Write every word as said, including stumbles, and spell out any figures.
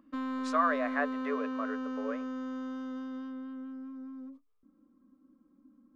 "I'm sorry I had to do it," muttered the boy.